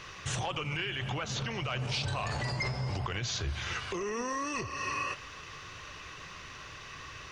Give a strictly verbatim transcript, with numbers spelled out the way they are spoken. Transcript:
Fredonner l'équation d'Einstein. Vous connaissez. Euh